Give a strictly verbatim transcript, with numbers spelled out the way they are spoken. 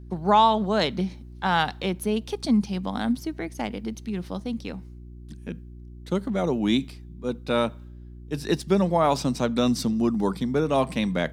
raw wood. Uh, it's a kitchen table, and I'm super excited. It's beautiful. Thank you. It took about a week, but uh, it's it's been a while since I've done some woodworking, but it all came back